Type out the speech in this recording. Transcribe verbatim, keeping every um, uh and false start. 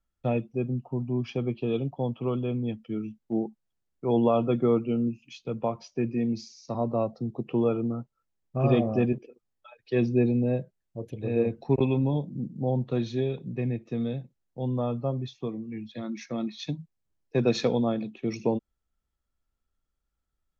Müteahhitlerin kurduğu şebekelerin kontrollerini yapıyoruz. Bu yollarda gördüğümüz işte box dediğimiz saha dağıtım kutularını, Ha, direkleri, merkezlerine e, hatırladım. kurulumu, montajı, denetimi onlardan biz sorumluyuz yani şu an için. TEDAŞ'a onaylatıyoruz onu.